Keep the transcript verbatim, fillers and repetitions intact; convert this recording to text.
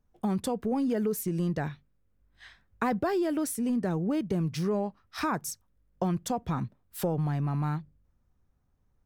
on top one yellow cylinder. I buy yellow cylinder wey dem draw heart on top am for my mama.